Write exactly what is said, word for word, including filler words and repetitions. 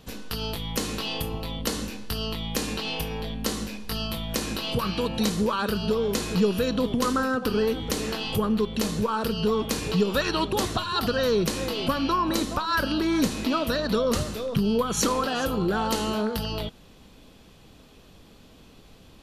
Quando ti guardo io vedo tua madre, quando ti guardo io vedo tuo padre, quando mi parli io vedo tua sorella.